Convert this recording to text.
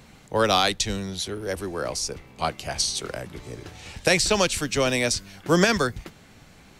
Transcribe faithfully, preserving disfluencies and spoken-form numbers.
or at iTunes or everywhere else that podcasts are aggregated. Thanks so much for joining us. Remember,